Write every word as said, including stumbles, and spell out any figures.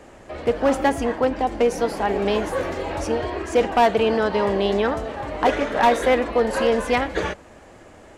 Te cuesta cincuenta pesos al mes, ¿sí? Ser padrino de un niño. Hay que hacer conciencia